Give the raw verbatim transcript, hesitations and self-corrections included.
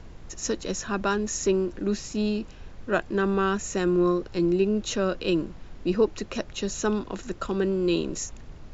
such as Harbans Singh, Lucy Ratnammah Samuel and Ling Cher Eng. We hope to capture some of the common names.